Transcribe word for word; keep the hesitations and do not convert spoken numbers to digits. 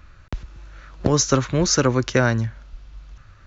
остров мусора в океане